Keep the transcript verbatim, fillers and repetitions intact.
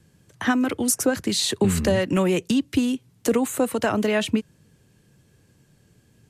haben wir ausgesucht, ist auf mhm. der neuen E P drauf von der Andrea Schmidt.